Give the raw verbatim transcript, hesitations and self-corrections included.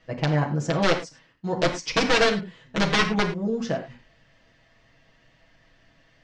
They come out and they say, oh, it's more, it's cheaper than, than a bottle of water.